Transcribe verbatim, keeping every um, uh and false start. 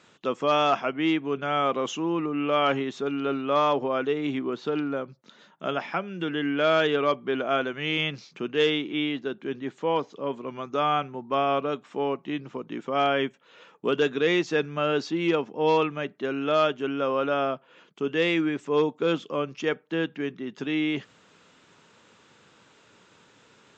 اصطفى حبيبنا رسول الله صلى الله عليه wasallam. Alhamdulillah Rabbil Alameen. Today is the twenty-fourth of Ramadan Mubarak fourteen forty-five. With the grace and mercy of Almighty Allah Jalla wala, today we focus on chapter twenty-three.